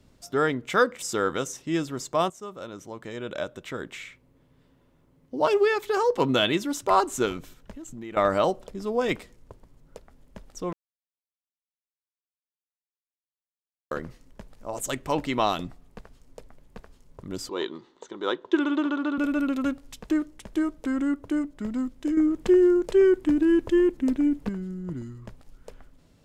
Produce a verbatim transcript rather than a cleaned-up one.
During church service, he is responsive and is located at the church. Why do we have to help him then? He's responsive. He doesn't need our help. He's awake. It's over. Oh, it's like Pokemon. I'm just waiting. It's gonna be like.